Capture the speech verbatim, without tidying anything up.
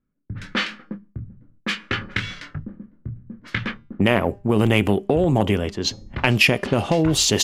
Now we'll enable all modulators and check the whole system